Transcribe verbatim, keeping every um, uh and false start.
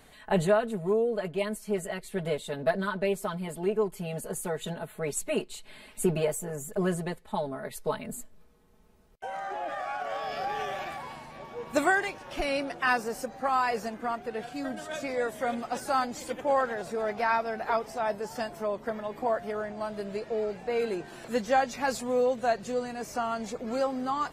A judge ruled against his extradition, but not based on his legal team's assertion of free speech. CBS's Elizabeth Palmer explains. The verdict came as a surprise and prompted a huge cheer from Assange supporters who are gathered outside the Central Criminal Court here in London, the Old Bailey. The judge has ruled that Julian Assange will not